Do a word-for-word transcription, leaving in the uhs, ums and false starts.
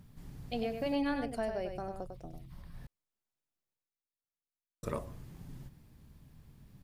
え、逆になんで海外行かなかったの？だから